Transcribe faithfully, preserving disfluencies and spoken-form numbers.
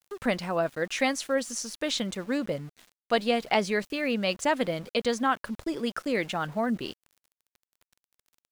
imprint, however, transfers the suspicion to Reuben, but yet, as your theory makes evident, it does not completely clear John Hornby.